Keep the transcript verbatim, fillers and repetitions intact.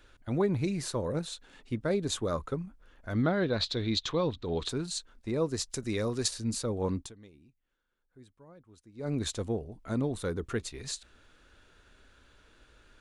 And when he saw us, he bade us welcome, and married us to his twelve daughters, the eldest to the eldest, and so on to me, whose bride was the youngest of all, and also the prettiest.